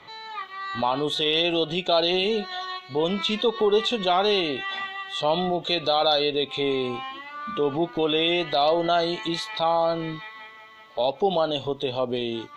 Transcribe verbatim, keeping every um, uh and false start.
মানুষের অধিকারে বঞ্চিত করেছ যারে, সম্মুখে দাঁড়ায় রেখে তবু কোলে দাও নাই স্থান। অপমানে হতে হবে